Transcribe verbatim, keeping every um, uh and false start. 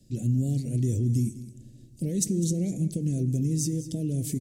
الأنوار اليهودي. رئيس الوزراء أنطونيو ألبانيزي قال في